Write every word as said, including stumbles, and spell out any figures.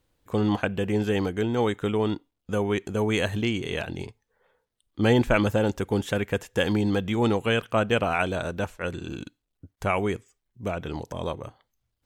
يكونون محددين زي ما قلنا ويكونون ذوي ذوي أهلية. يعني ما ينفع مثلا تكون شركة التأمين مديونة وغير قادرة على دفع التعويض بعد المطالبة.